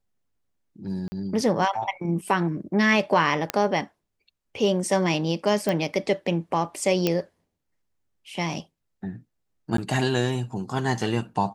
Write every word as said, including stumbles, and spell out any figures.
อืรู้สึกมว่ามันฟังง่ายกว่าแล้วก็แบบเพลงสมัยนี้ก็ส่วนใหญ่ก็จะเป็นป๊อปซะเยอะใช่ อืมเหมือนกันเลยผมก็น่าจะเลือกป๊อป